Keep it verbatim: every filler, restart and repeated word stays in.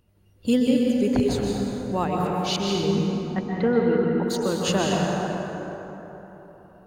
He lived with his wife Shailene at Derby, Oxfordshire.